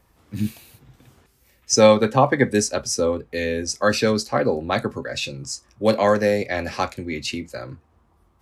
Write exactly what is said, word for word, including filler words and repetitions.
So the topic of this episode is our show's title, Microprogressions. What are they and how can we achieve them?